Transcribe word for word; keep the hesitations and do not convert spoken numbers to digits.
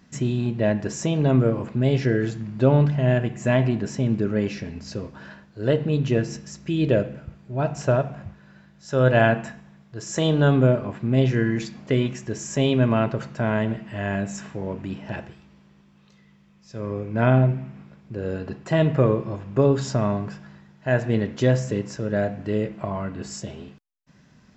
see that the same number of measures don't have exactly the same duration. So let me just speed up WhatsApp so that the same number of measures takes the same amount of time as for Be Happy. So now the, the tempo of both songs has been adjusted so that they are the same.